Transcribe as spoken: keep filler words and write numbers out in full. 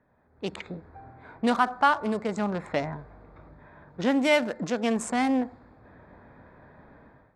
écrit. Ne rate pas une occasion de le faire. Geneviève Jurgensen